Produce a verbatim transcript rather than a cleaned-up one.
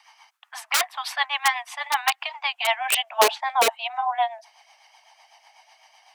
زقان توصل iman-nsen am wakken d agerruj i d-weṛten ɣef yimawlan-nsen.